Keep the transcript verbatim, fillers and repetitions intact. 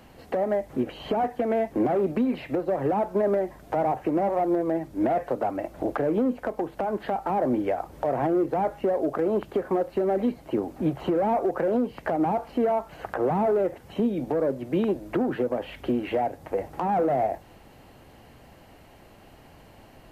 з тими і всякими найбільш безоглядними та рафінованими методами. Українська повстанча армія, організація українських націоналістів і ціла українська нація склали в цій боротьбі дуже важкі жертви. Але